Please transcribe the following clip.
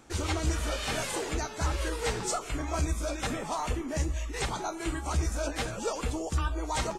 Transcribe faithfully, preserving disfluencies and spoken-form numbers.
Me manifest, that's all you got to reach. Me manifest, me argument. Even on me river, yo, too hard me why you